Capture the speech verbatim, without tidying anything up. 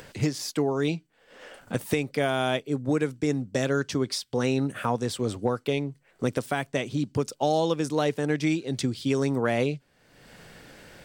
his story. I think uh, it would have been better to explain how this was working. Like the fact that he puts all of his life energy into healing Ray.